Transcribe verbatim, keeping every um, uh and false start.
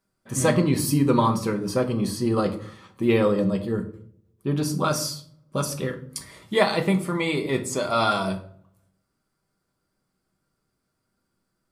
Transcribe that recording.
The second you see the monster, the second you see like the alien, like you're you're just less less scared. Yeah, I think for me it's uh